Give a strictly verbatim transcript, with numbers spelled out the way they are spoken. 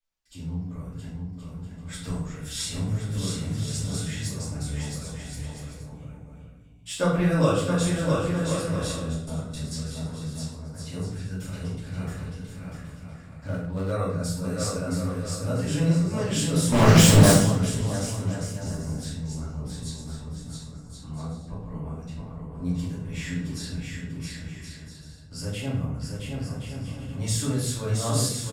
Что уже все уже все существа существа. Что привело, что привело, хотел предотвратить кражу. Как благородно своя сторона. А ты же не думаешь, что сможешь меня Могу попробовать. Никита прищурился, прищурился. Зачем вам? Зачем? Зачем? Не сует свой нос.